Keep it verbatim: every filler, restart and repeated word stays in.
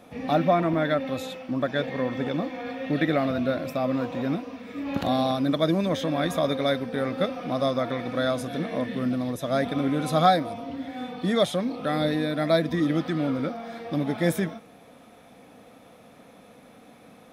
Alpha and omega trust മുണ്ടക്കയത്ത് പ്രവർത്തിക്കുന്ന കൂട്ടിക്കലാണ് ഇതിൻ്റെ സ്ഥാപനം എത്തിക്കുന്നത്. നീണ്ട പതിമൂന്ന് വർഷമായി സാധുക്കളായ കുട്ടികൾക്ക് മാതാപിതാക്കൾക്ക് പ്രയാസത്തിന് അവർക്ക് വേണ്ടി നമ്മൾ സഹായിക്കുന്ന വലിയൊരു സഹായമാണ്. ഈ വർഷം രണ്ടായിരത്തി ഇരുപത്തി മൂന്നിൽ നമുക്ക് കെ സി